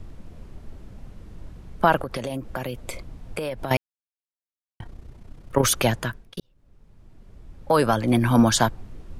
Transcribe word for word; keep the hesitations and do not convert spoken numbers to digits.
Farkut ja lenkkarit, teepaita, ruskea takki, oivallinen homosappi.